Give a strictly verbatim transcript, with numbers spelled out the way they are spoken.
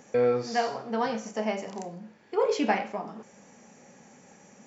the the one your sister has at home eh where did she buy it from ah